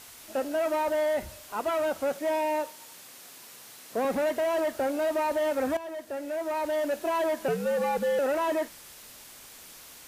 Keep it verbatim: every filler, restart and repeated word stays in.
टंगलवादे अभवस्वस्य कोशेटाय टंगलवादे गृहाय टंगलवादे मित्राय टंगलवादे ऋणाय